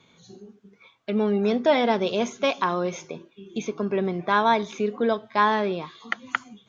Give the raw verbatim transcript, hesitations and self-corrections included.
El movimiento era de este a oeste, y se completaba el círculo cada día.